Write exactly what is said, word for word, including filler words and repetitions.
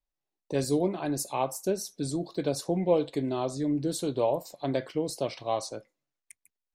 Der Sohn eines Arztes besuchte das Humboldt-Gymnasium Düsseldorf an der Klosterstraße.